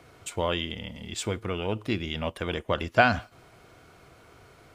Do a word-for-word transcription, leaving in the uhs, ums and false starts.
suoi, i suoi prodotti di notevole qualità.